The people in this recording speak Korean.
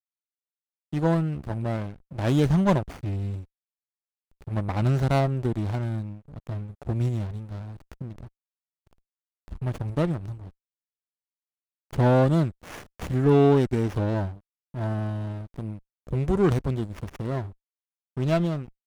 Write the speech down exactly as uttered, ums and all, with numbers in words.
이건 정말 나이에 상관없이 정말 많은 사람들이 하는 어떤 고민이 아닌가 싶습니다. 정말 정답이 없는 것 같아요. 저는 진로에 대해서 어, 좀 공부를 해본 적이 있었어요. 왜냐하면